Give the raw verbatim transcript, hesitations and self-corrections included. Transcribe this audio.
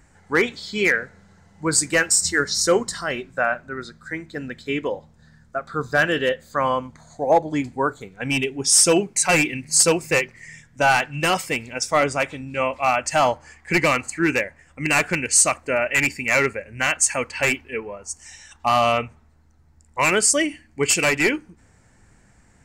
Right here was the Gens tier so tight that there was a crink in the cable that prevented it from probably working. I mean, it was so tight and so thick that nothing, as far as I can know, uh, tell, could have gone through there. I mean, I couldn't have sucked uh, anything out of it, and that's how tight it was. Um, honestly, what should I do?